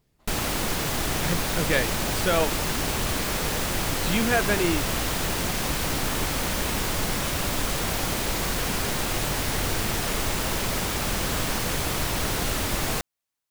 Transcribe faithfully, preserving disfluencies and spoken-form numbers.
Okay, so do you have any...